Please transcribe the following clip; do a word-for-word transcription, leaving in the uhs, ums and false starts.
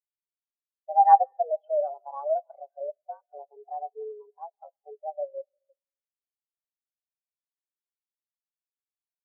De vegades també surt de la paraula per referir-se a les entrades monumentals als temples egipcis.